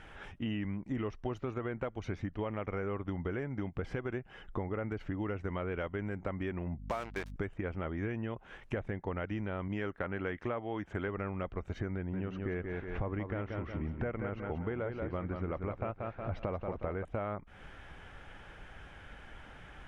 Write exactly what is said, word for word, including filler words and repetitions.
Y, y los puestos de venta pues se sitúan alrededor de un Belén, de un pesebre, con grandes figuras de madera. Venden también un pan de especias navideño que hacen con harina, miel, canela y clavo, y celebran una procesión de niños, de niños que, que fabrican, fabrican sus linternas, linternas con velas, velas y van desde la plaza hasta la fortaleza.